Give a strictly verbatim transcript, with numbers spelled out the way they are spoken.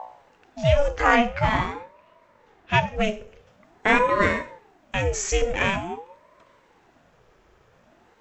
New Thai Car, Hedwig, Anna, and Sim An.